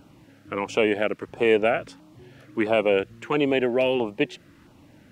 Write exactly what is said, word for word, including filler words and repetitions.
and I'll show you how to prepare that. We have a twenty metre roll of bitch